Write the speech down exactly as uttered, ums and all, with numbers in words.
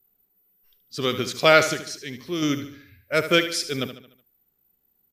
Some of his classics include Ethics in the